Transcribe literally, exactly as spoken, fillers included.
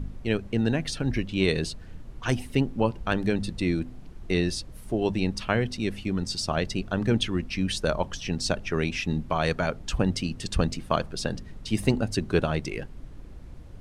you know, in the next hundred years, I think what I'm going to do is, for the entirety of human society, I'm going to reduce their oxygen saturation by about twenty to twenty-five percent. Do you think that's a good idea?